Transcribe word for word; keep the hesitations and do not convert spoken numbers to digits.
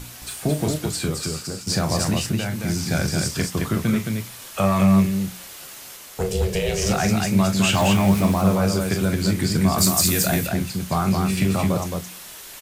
Fokus Bezirks. Letztes Jahr war es Lichtenberg, dieses Jahr ist es Treptow-Köpenick. Ähm, Und die Idee ist eigentlich, eigentlich mal zu schauen, und normalerweise Viertel der Musik ist immer assoziiert eigentlich mit wahnsinnig viel Rabatt.